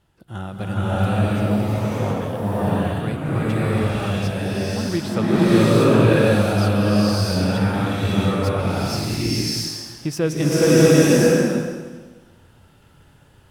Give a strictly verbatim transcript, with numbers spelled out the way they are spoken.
Uh, but in the great material, one reaches a little bit. He says, in